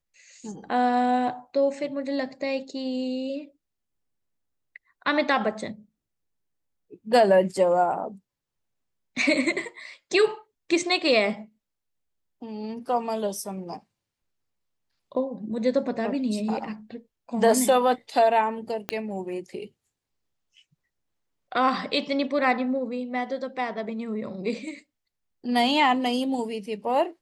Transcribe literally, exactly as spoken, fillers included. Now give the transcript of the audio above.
हम्म। आ, तो फिर मुझे लगता है कि अमिताभ बच्चन। गलत जवाब। क्यों? किसने किया है? हम्म कमल हसन ने। ओह, मुझे तो पता भी नहीं है ये अच्छा। एक्टर कौन है। दशावतारम करके मूवी थी। आह, इतनी पुरानी मूवी, मैं तो तो पैदा भी नहीं हुई होंगी। नहीं यार, नई मूवी थी पर